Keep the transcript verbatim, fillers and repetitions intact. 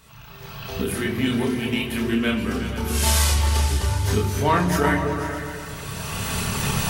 Let's review what we need to remember. The farm tractor